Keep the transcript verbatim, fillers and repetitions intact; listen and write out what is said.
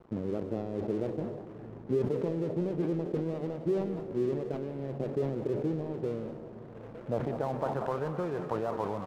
Bueno, el Barça es el Barça. Y después con vecinos sí que hemos tenido alguna acción y viene también esa acción entre sí, ¿no? Que nos quita un pase por dentro y después ya, pues bueno,